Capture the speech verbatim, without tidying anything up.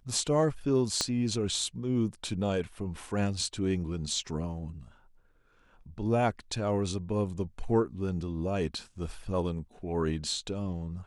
The star-filled seas are smooth tonight from France to England strown. Black towers above the Portland light the felon quarried stone.